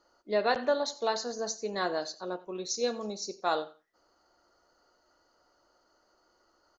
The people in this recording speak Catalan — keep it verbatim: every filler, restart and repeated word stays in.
Llevat de les places destinades a la policia municipal